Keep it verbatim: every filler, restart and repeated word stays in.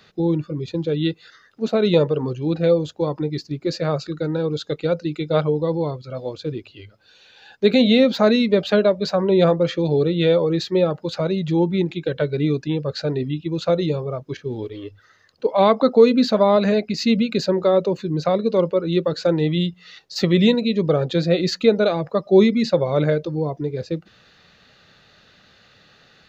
आपको इन्फॉर्मेशन चाहिए वो सारी यहाँ पर मौजूद है। उसको आपने किस तरीके से हासिल करना है और उसका क्या तरीक़ेकार होगा वो आप ज़रा गौर से देखिएगा। देखें ये सारी वेबसाइट आपके सामने यहाँ पर शो हो रही है और इसमें आपको सारी जो भी इनकी कैटेगरी होती है पाकिस्तान नेवी की वो सारी यहाँ पर आपको शो हो रही हैं। तो आपका कोई भी सवाल है किसी भी किस्म का, तो मिसाल के तौर पर ये पाकिस्तान नेवी सिविलियन की जो ब्रांचेस है इसके अंदर आपका कोई भी सवाल है तो वो आपने कैसे